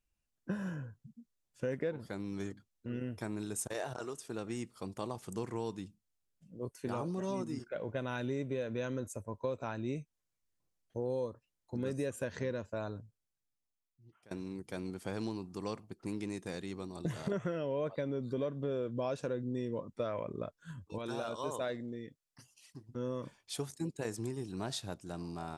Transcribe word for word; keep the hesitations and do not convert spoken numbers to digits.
فاكر؟ وكان بي... امم. كان اللي سايقها لطفي لبيب، كان طالع في دور راضي. لطفي يا عم لبيب، راضي. وك- وكان عليه بي- بيعمل صفقات عليه. حوار كوميديا بس ساخرة فعلا. كان كان بيفهموا ان الدولار باتنين جنيه تقريبا ولا. وهو كان الدولار ب عشرة جنيه وقتها، ولا وقتها ولا اه. تسعة جنيه. اه. شفت انت يا زميلي المشهد لما